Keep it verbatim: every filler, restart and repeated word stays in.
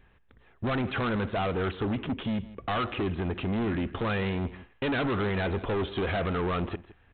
running tournaments out of there so we can keep our kids in the community playing in Evergreen as opposed to having to run to